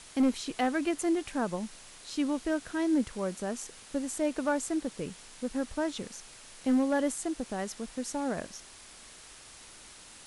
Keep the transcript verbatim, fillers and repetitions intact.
and if she ever gets into trouble, she will feel kindly towards us for the sake of our sympathy with her pleasures, and will let us sympathize with her sorrows.